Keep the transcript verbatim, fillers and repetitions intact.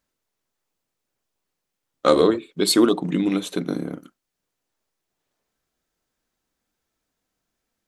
Ah bah oui, mais c'est où la coupe du monde là cette année? euh